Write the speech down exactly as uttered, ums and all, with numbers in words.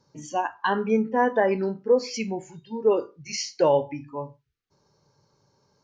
ambientata in un prossimo futuro distopico.